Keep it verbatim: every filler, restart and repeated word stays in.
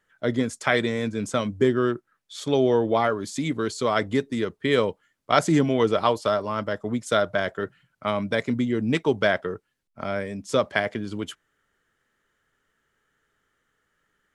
against tight ends and some bigger, slower wide receivers. So I get the appeal. But I see him more as an outside linebacker, weak side backer. Um, that can be your nickel backer uh, in sub packages, which